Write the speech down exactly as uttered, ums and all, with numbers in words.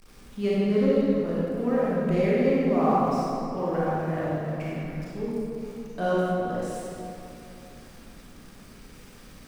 He admitted but poor and burying laws, or rather elementary principles, of bliss.